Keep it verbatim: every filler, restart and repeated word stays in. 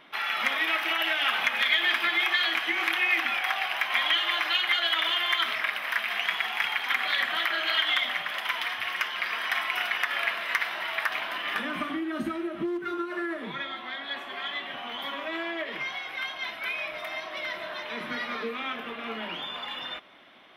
Espectacular totalmente.